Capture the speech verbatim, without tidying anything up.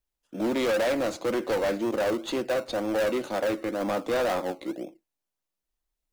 Guri orain Azkorriko gailurra utzi eta txangoari jarraipena ematea dagokigu.